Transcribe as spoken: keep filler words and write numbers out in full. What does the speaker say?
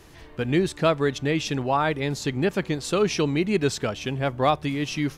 But news coverage nationwide and significant social media discussion have brought the issue